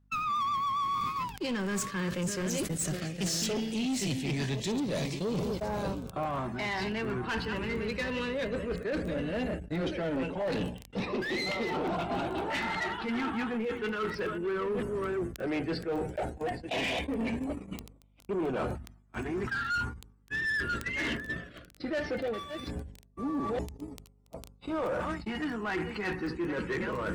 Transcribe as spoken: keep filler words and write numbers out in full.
You know, those kind of things. So it's, it's, it's so easy for you to do that, too. Oh, and they were punching him. You got one here. This was good, man. He was trying to record it. Can you, you can hit the notes at will. I mean, just go. Give me a note. I mean, see, that's the thing. Ooh. Sure. See, this is like you can't just get up there. Come on.